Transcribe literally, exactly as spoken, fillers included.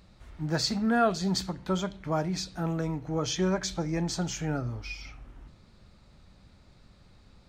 Designa els inspectors actuaris en la incoació d'expedients sancionadors.